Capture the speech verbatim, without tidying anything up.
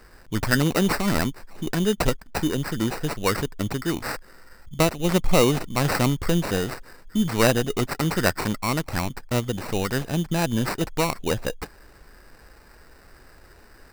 Returning in triumph, he undertook to introduce his worship into Greece, but was opposed by some princes who dreaded its introduction on account of the disorder and madness it brought with it.